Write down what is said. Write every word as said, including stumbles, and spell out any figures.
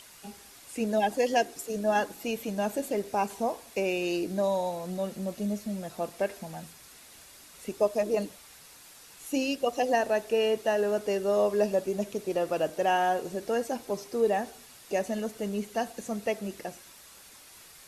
Si no haces la, si no, ha- sí, si no haces el paso, eh, no, no, no tienes un mejor performance. Si coges bien, si coges la raqueta, luego te doblas, la tienes que tirar para atrás, o sea, todas esas posturas que hacen los tenistas son técnicas.